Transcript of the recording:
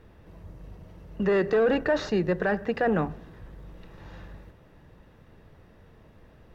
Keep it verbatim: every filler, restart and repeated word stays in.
De teórica sí, de práctica no.